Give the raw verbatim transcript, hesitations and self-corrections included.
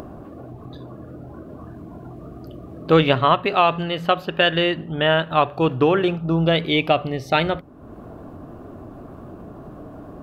तो यहाँ पे आपने सबसे पहले मैं आपको दो लिंक दूंगा, एक आपने साइन अप